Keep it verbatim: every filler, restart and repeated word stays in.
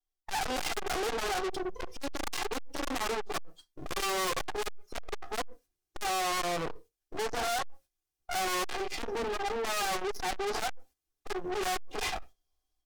مثلا يحبوا ان هم يساعدوها بوجهها